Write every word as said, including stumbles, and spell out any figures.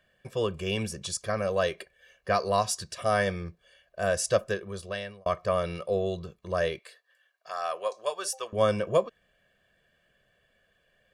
full of games that just kind of like got lost to time, uh, stuff that was landlocked on old, like, uh, what, what was the one, what was